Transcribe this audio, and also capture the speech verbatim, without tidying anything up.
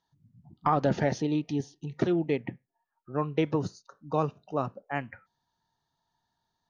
Other facilities included Rondebosch Golf Club and